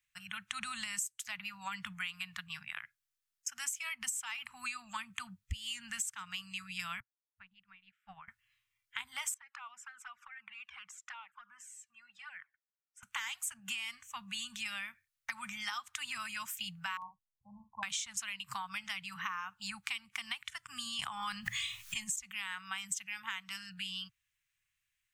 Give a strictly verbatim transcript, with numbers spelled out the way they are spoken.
you know, to-do list that we want to bring into New Year. So this year, decide who you want to be in this coming New Year, twenty twenty-four. And let's set ourselves up for a great head start for this new year. So thanks again for being here. I would love to hear your feedback, any questions or any comment that you have. You can connect with me on Instagram. My Instagram handle being